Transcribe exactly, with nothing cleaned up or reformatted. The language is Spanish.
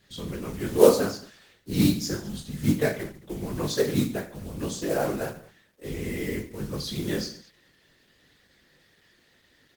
son menos riesgosas, y se justifica que como no se grita, como no se habla, eh, pues los cines